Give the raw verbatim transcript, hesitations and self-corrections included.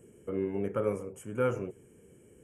On n'est pas dans un petit village, on